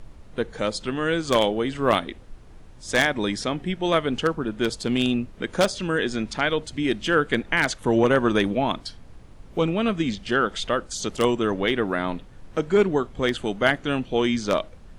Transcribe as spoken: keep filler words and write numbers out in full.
The customer is always right. Sadly, some people have interpreted this to mean the customer is entitled to be a jerk and ask for whatever they want. When one of these jerks starts to throw their weight around, a good workplace will back their employees up,